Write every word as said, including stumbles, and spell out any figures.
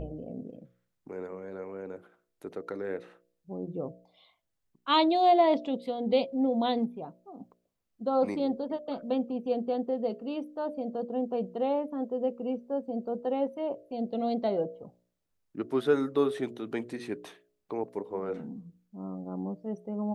Bien, bien, bien. Buena, buena, buena. Te toca leer. Voy yo. Año de la destrucción de Numancia. doscientos veintisiete antes de Cristo, ciento treinta y tres antes de Cristo, ciento trece, ciento noventa y ocho. Yo puse el doscientos veintisiete, como por joder. Hagamos este como